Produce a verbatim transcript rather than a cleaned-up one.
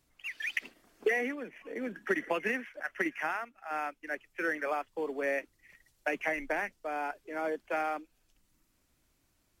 Yeah, he was he was pretty positive and pretty calm, um, you know, considering the last quarter where they came back. But, you know, it, um,